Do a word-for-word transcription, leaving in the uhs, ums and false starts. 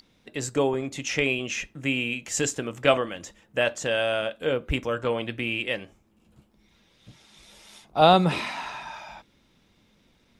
is going to change the system of government that uh, uh, people are going to be in? Um,